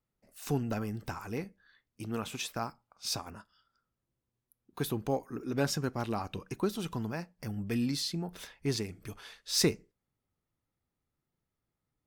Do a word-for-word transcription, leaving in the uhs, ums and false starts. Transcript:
fondamentale in una società sana. Questo un po' l'abbiamo sempre parlato, e questo secondo me è un bellissimo esempio. Se